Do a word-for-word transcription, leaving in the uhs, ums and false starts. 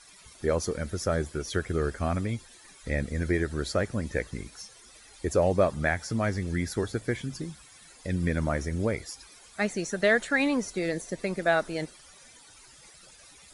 They also emphasize the circular economy and innovative recycling techniques. It's all about maximizing resource efficiency and minimizing waste. I see. So they're training students to think about the